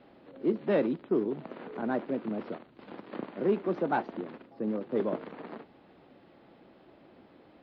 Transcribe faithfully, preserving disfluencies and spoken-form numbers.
It's very true, and I print myself. Rico Sebastian, Senor Pavon.